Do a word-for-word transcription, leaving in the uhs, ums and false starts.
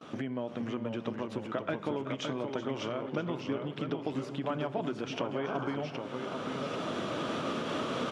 Mówimy o tym, że będzie to placówka ekologiczna, dlatego że będą zbiorniki do pozyskiwania wody deszczowej, aby ją